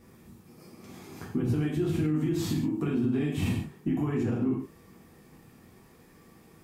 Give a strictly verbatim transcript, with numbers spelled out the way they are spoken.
Meu excelentíssimo senhor vice-presidente e colegiador,